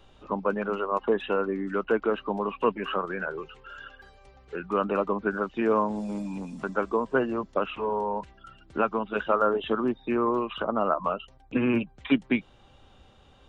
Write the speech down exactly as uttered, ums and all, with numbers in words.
compañeros de Mafesa, de bibliotecas, como los propios jardineros. Durante la concentración frente al concello pasó la concejala de servicios, Ana Lamas, y típico